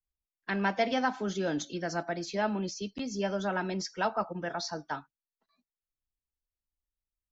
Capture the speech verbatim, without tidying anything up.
En matèria de fusions i desaparició de municipis hi ha dos elements clau que convé ressaltar.